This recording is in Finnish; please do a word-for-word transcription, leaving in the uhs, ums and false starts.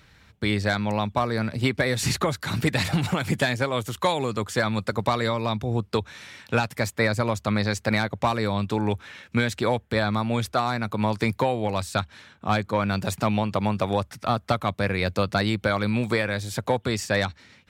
biisejä. Mulla on paljon, H I P ei ole siis koskaan pitänyt mulle mitään selostuskoulutuksia, mutta kun paljon ollaan puhuttu lätkästä ja selostamisesta, niin aika paljon on tullut myöskin oppia. Ja mä muistan aina, kun me oltiin Kouvolassa aikoinaan, tästä on monta monta vuotta takaperin, ja tuota, J P oli mun viereisessä kopissa ja